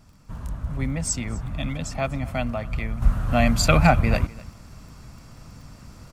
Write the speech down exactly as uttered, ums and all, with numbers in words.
We miss you and miss having a friend like you, and I am so happy that you